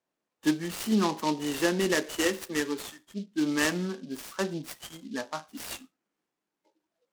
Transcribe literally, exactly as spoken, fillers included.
Debussy n'entendit jamais la pièce mais reçut tout de même de Stravinsky la partition.